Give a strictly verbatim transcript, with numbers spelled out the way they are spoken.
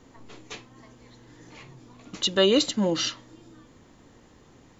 у тебя есть муж